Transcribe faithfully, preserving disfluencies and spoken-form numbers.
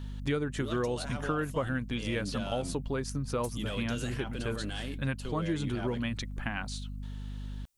The other two girls, encouraged by her enthusiasm, and, um, also place themselves in the hands of the hypnotist, and it plunges into the romantic past.